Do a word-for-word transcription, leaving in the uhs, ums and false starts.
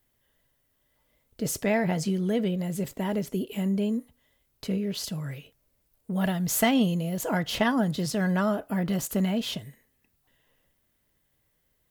Despair has you living as if that is the ending to your story. What I'm saying is our challenges are not our destination.